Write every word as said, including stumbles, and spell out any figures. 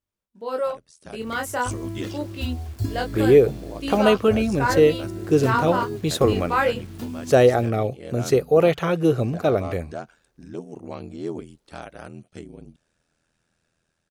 बर' दिमासा कुकी बेयो थांनायफोरनि मोनसे गोजोनथाव मिसलमोन जाय आंनाव मोनसे अरायथा गोहोम गालांदों